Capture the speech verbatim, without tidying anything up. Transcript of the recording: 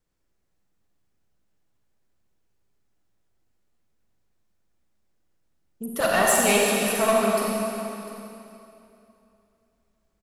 Então, assim, a equipe ficava muito.